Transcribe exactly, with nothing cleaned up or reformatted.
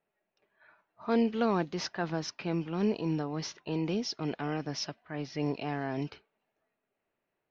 Hornblower discovers Cambronne in the West Indies on a rather surprising errand.